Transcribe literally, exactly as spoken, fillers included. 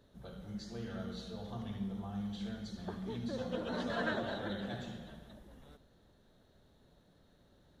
But weeks later, I was still humming the My Insurance Man theme song, so it was very catchy.